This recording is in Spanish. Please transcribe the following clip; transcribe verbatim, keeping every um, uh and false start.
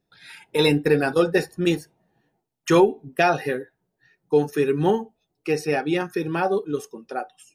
El entrenador de Smith, Joe Gallagher, confirmó que se habían firmado los contratos.